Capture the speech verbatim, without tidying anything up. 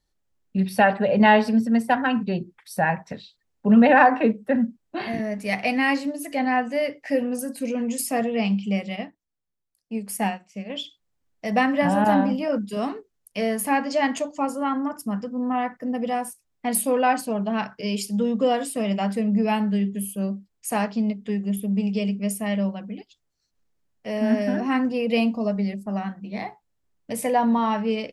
Yükseltiyor. Enerjimizi mesela hangi renk yükseltir? Bunu merak ettim. Evet ya, enerjimizi genelde kırmızı, turuncu, sarı renkleri yükseltir. E, Ben biraz zaten Ha, biliyordum. E, sadece hani çok fazla da anlatmadı. Bunlar hakkında biraz hani sorular sordu. Ha, e, işte duyguları söyledi. Atıyorum güven duygusu, sakinlik duygusu, bilgelik vesaire olabilir. hı E, hı. Hangi renk olabilir falan diye. Mesela mavi